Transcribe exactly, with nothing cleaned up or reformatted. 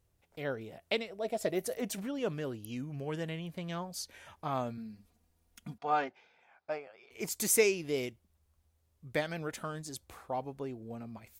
area. And it, like I said, it's it's really a milieu more than anything else. Um, but uh, it's to say that Batman Returns is probably one of my